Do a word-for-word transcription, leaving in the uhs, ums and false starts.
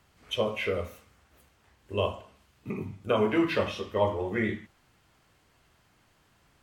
touch of blood. Now we do trust that God will read